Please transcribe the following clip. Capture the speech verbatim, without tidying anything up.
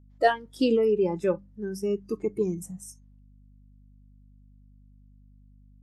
tranquilo, diría yo. No sé, ¿tú qué piensas?